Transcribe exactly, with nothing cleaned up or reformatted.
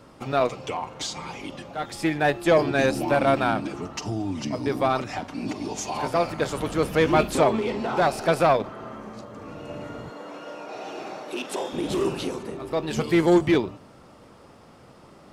как сильная темная сторона. Оби-Ван сказал тебе, что случилось с твоим отцом? Да, сказал. Он сказал мне, что ты его убил.